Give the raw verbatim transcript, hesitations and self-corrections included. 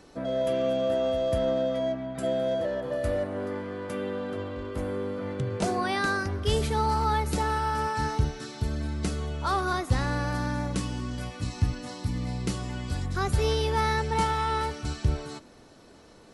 Olyan kis ország a hazám, ha szívemre